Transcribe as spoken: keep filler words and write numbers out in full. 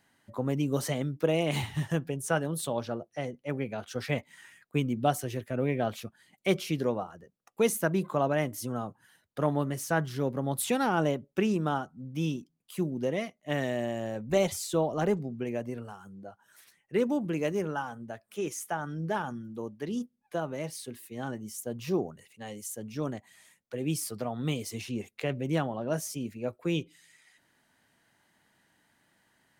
Come dico sempre, pensate a un social e Eurecalcio c'è, quindi basta cercare Eurecalcio e ci trovate. Questa piccola parentesi, una promo messaggio promozionale prima di chiudere, eh, verso la Repubblica d'Irlanda. Repubblica d'Irlanda che sta andando dritta verso il finale di stagione, finale di stagione previsto tra un mese circa, e vediamo la classifica qui.